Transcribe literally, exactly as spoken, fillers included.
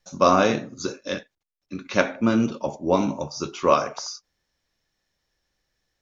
by the encampment of one of the tribes.